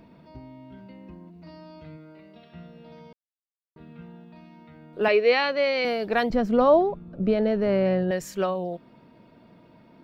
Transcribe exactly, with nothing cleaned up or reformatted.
La idea de Granja Slow viene del slow